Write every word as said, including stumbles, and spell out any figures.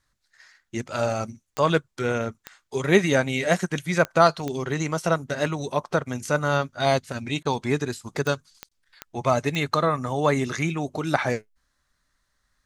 يبقى طالب اوريدي يعني اخد الفيزا بتاعته اوريدي، مثلا بقاله اكتر من سنه قاعد في امريكا وبيدرس وكده، وبعدين يقرر ان هو يلغي له كل حياته